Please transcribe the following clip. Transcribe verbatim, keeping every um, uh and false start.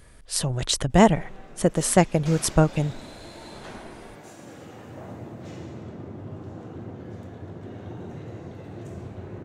"So much the better," said the second who had spoken.